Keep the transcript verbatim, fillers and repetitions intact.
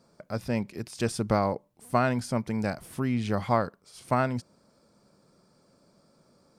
I think it's just about finding something that frees your heart, finding